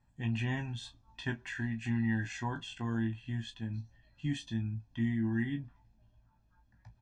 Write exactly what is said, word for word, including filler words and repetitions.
In James Tiptree Junior's short story Houston, Houston, Do You Read?